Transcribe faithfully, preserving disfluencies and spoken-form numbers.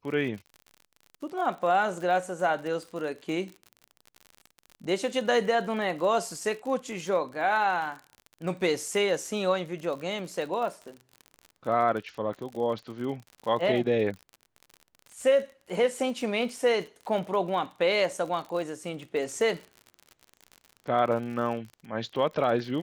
por aí? Tudo na paz, graças a Deus por aqui. Deixa eu te dar ideia de um negócio. Você curte jogar no P C assim ou em videogame? Você gosta? Cara, te falar que eu gosto, viu? Qual que é a ideia? Você, recentemente, você comprou alguma peça, alguma coisa assim de P C? Cara, não. Mas tô atrás, viu?